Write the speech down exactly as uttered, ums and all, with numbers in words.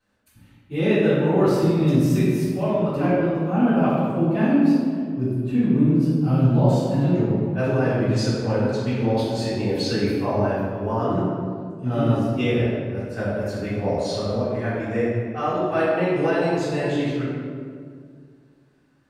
Yeah, the Roar are sitting in sixth spot on the table at the moment after four games, with two wins, a loss, and a draw. Adelaide will be disappointed. It's a big loss to Sydney F C, five one. It um, is. Yeah, that's a, that's a big loss, so they won't be happy there. Uh, look, mate, Meg Lanning has announced she's